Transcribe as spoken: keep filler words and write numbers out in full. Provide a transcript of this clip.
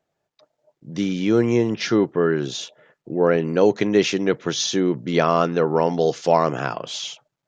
The Union troopers were in no condition to pursue beyond the Rummel farmhouse.